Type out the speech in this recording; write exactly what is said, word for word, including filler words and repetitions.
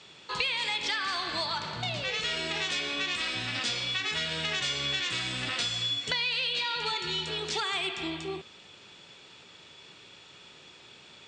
别来找我，没有我你会不？